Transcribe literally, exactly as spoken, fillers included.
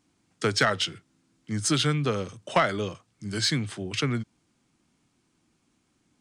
的价值，你自身的快乐，你的幸福，甚至